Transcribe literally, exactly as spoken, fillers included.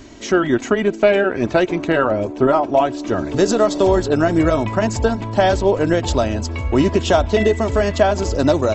Make sure you're treated fair and taken care of throughout life's journey. Visit our stores in Ramey Road, Princeton, Tazewell, and Richlands, where you can shop ten different franchises and over a